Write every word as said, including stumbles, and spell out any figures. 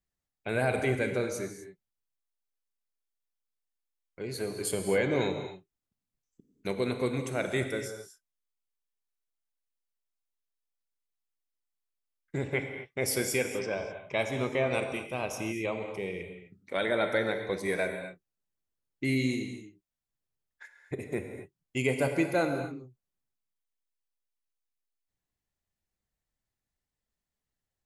Andas artista entonces. Oye, eso, eso es bueno. No conozco muchos artistas. Eso es cierto, o sea, casi no quedan artistas así, digamos, que, que valga la pena considerar. Y, y que estás pintando.